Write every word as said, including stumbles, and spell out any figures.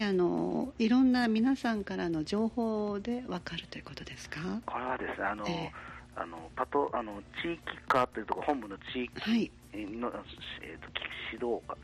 あのいろんな皆さんからの情報で分かるということですか？これはですね、あの、えー、あのパトあの地域課というところ、本部の地域の、はい、えー、と指導課